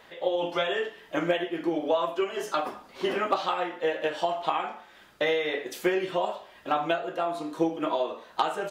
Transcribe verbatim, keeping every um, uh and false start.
all breaded and ready to go. What I've done is I've heated up a high, uh, a hot pan. Uh, it's fairly hot, and I've melted down some coconut oil. As I've